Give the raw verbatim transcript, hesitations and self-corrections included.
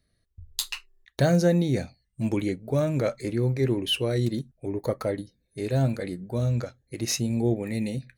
Tanzania mbu ly'eggwanga eryogera Oluswayiri olukakali era nga ly'eggwanga erisinga obunene